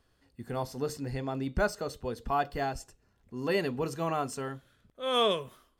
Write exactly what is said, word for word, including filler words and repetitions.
You can also listen to him on the Best Coast Boys podcast. Landon, what is going on, sir? Oh,